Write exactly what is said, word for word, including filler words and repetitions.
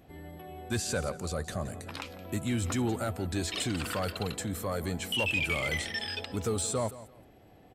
This setup was iconic. It used dual Apple Disk two five point two five inch floppy drives with those soft